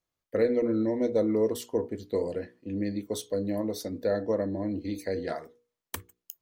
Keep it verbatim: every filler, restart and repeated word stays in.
Prendono il nome dal loro scopritore, il medico spagnolo Santiago Ramón y Cajal.